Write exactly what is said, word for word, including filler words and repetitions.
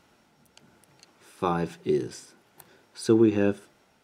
five is. So we have